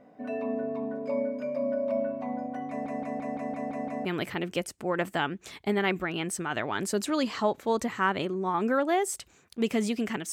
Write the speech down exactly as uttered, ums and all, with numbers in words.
Family kind of gets bored of them, and then I bring in some other ones. So it's really helpful to have a longer list because you can kind of